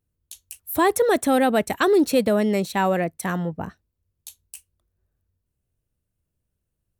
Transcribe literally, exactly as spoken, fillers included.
Fatima Taura ba ta amince da wannan shawarar tamu ba.